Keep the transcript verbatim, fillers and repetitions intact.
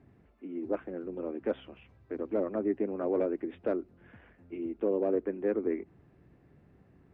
y bajen el número de casos. Pero claro, nadie tiene una bola de cristal y todo va a depender de